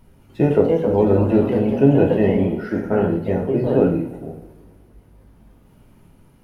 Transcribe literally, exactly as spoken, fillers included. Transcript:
接着，罗伦就天真的建议试穿一件灰色礼服。